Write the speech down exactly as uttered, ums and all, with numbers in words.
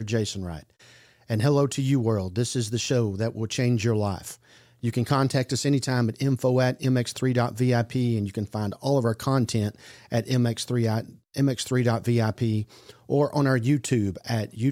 Jason Wright. And hello to you, world. This is the show that will change your life. You can contact us anytime at info at m x three dot v i p, and you can find all of our content at m x three dot v i p or on our YouTube at YouTube.